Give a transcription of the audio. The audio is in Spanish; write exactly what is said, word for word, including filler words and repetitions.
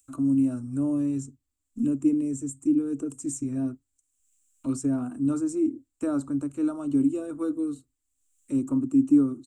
comunidad no es, no tiene ese estilo de toxicidad. O sea, no sé si te das cuenta que la mayoría de juegos eh, competitivos